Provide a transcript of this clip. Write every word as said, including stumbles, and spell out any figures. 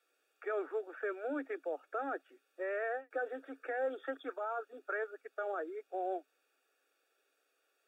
que eu julgo ser muito importante, é que a gente quer incentivar as empresas que estão aí com